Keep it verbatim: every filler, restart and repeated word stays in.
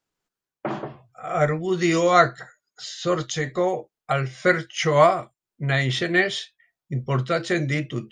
Argudioak sortzeko alfertxoa naizenez inportatzen ditut.